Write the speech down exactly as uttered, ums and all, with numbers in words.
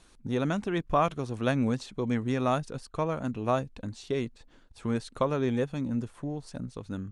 The elementary particles of language will be realized as color and light and shade through his scholarly living in the full sense of them.